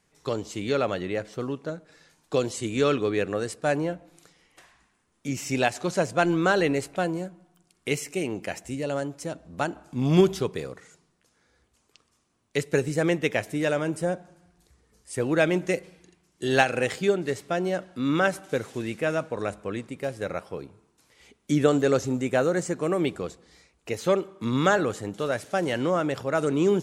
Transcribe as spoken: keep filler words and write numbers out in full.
consiguió la mayoría absoluta, consiguió el gobierno de España, y si las cosas van mal en España, es que en Castilla-La Mancha van mucho peor. Es precisamente Castilla-La Mancha seguramente la región de España más perjudicada por las políticas de Rajoy y donde los indicadores económicos, que son malos en toda España, no ha mejorado ni un